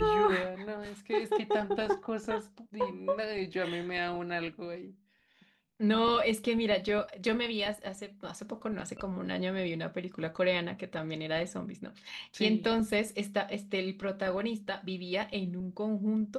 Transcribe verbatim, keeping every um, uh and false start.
Y yo vea, no, es que, es que tantas cosas, y no, y yo a mí me da un algo ahí. No, es que mira, yo, yo me vi hace, hace no, hace poco, no hace como un año, me vi una película coreana que también era de zombies, ¿no? Y Sí, entonces esta, este, el protagonista vivía en un conjunto